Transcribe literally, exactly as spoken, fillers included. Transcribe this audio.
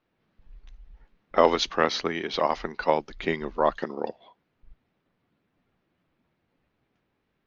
Elvis Presley is often called the king of rock and roll.